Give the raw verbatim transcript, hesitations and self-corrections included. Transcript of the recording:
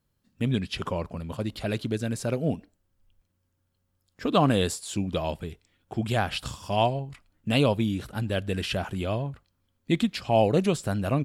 نمیدونه چه کار کنه، میخواد یک کلکی بزنه سر اون. چو دانست سودابه کو گشت خار، نیاویخت اندر دل شهریار. یکی چاره جست اندران